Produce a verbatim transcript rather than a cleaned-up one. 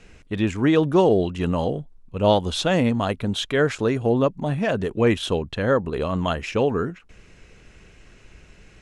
It is real gold, you know, but all the same I can scarcely hold up my head, it weighs so terribly on my shoulders."